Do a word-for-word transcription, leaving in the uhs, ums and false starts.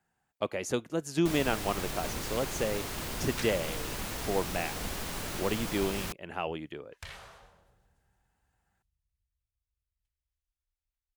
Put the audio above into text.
Okay, so let's zoom in on one of the classes. So let's say today for math, what are you doing and how will you do it?